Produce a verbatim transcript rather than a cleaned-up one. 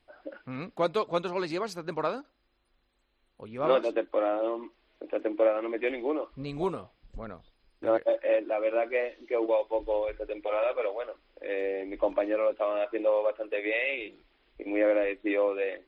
¿Cuánto, ¿Cuántos goles llevas esta temporada? ¿O llevabas? No, esta temporada no, esta temporada no metió ninguno. ¿Ninguno? Bueno. No, eh, la verdad que, que he jugado poco esta temporada, pero bueno, eh, mis compañeros lo estaban haciendo bastante bien y, y muy agradecido de,